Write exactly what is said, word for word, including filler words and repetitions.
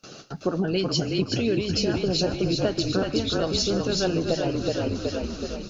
Formalitza i prioritza les activitats pròpies dels centres de literatura.